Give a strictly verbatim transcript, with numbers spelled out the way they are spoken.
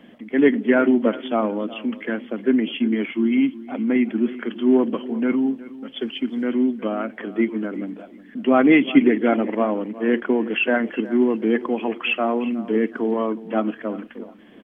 گەلێک دیار و بەرچاوە چونکە سەردەمێکی مێژووی ئەمەی دروست کردووە بە هونەر و بە چەمچی هونەر و بە کردەی هونەرمەندە. دوانەیەکی لێکدانە بڕاون، بەیەکەوە گەشایان کردووە، بەیەکەوە هەڵقشاون، بەیەکەوە دامرکاونەکەوە.